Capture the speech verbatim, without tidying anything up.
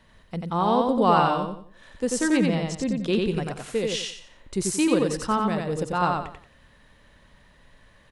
And all the while, the survey man stood gaping like a fish to see what his comrade was about.